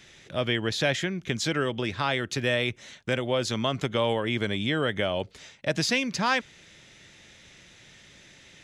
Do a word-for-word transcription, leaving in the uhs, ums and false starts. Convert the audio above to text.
of a recession, considerably higher today than it was a month ago or even a year ago. At the same time,